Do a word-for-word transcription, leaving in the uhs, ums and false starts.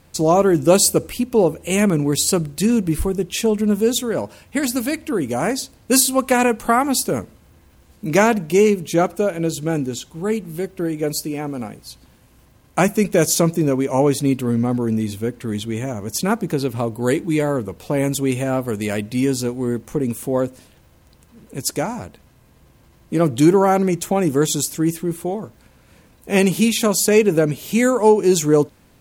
slaughtered. Thus the people of Ammon were subdued before the children of Israel. Here's the victory, guys. This is what God had promised them. God gave Jephthah and his men this great victory against the Ammonites. I think that's something that we always need to remember in these victories we have. It's not because of how great we are or the plans we have or the ideas that we're putting forth. It's God. You know, Deuteronomy twenty, verses three through four. And he shall say to them, Hear, O Israel,